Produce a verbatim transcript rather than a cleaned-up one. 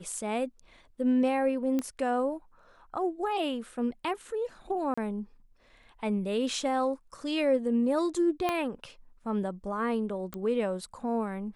said, the merry winds go away from every horn, and they shall clear the mildew dank from the blind old widow's corn.